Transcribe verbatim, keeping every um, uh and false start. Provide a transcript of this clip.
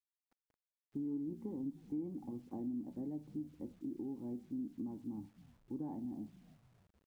Zeolithe entstehen aus einem relativ S i O-reichen Magma oder einer